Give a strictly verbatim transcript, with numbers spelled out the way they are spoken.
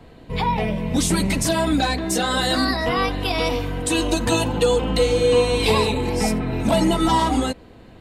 Hey. Wish we could turn back time I like it. To the good old days hey. When the mama